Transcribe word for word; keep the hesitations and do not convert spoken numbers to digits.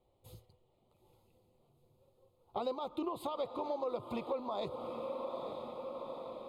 Además, tú no sabes cómo me lo explicó el maestro.